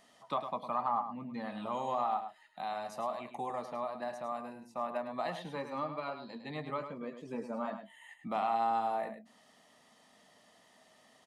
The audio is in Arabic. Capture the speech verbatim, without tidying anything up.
تحفه بصراحه محمود، يعني اللي هو آه سواء الكوره سواء ده سواء ده سواء ده، ما بقاش زي زمان بقى. الدنيا دلوقتي ما بقتش زي زمان بقى.